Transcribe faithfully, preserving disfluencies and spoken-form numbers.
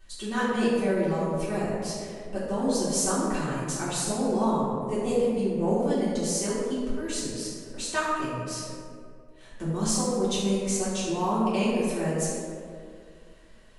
Do not make very long threads, but those of some kinds are so long that they can be woven into silky purses or stockings. The muscle which makes such long anger threads